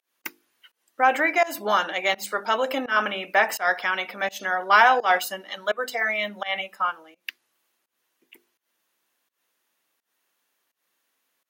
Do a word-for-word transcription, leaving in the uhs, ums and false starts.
Rodriguez won against Republican nominee Bexar County Commissioner Lyle Larson and Libertarian Lanny Connolly.